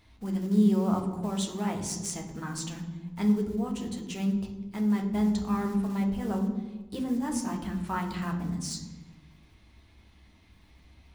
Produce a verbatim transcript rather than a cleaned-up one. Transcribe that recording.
"With a meal of coarse rice," said the master, "and with water to drink, and my bent arm for my pillow, even thus I can find happiness."